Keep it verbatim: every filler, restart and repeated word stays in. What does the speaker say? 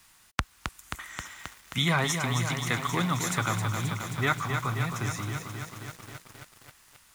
Wie heißt die Musik der Krönungszeremonie? Wer komponierte sie?